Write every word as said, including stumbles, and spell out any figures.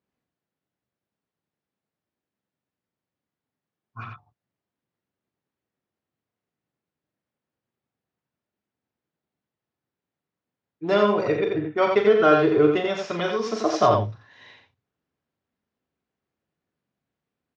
Ah, não, é ve pior que é verdade, eu tenho essa mesma sensação.